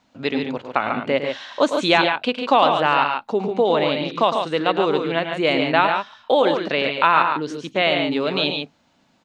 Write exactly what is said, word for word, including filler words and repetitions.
vero importante, ossia che cosa compone il costo del lavoro di un'azienda oltre allo stipendio netto